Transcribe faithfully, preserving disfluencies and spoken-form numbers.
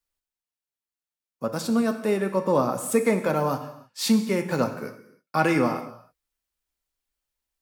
私のやっていることは世間からは神経科学、あるいは